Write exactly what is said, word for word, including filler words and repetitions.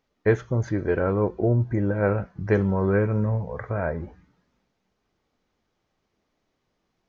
Es considerado un pilar del moderno Rai.